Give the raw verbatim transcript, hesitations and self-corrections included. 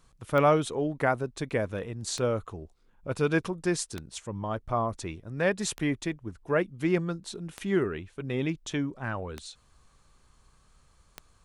The fellows all gathered together in circle, at a little distance from my party, and there disputed with great vehemence and fury for nearly two hours.